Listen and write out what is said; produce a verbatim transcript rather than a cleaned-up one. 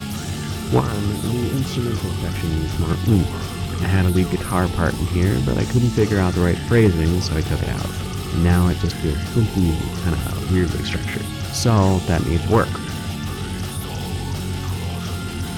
One, the instrumental section needs more oomph. I had a lead guitar part in here, but I couldn't figure out the right phrasing, so I took it out. Now it just feels funky and kind of weirdly structured. So that needs work.